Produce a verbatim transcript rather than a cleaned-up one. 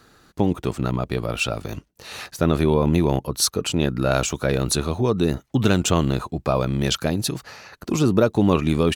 punktów na mapie Warszawy. Stanowiło miłą odskocznię dla szukających ochłody, udręczonych upałem mieszkańców, którzy z braku możliwości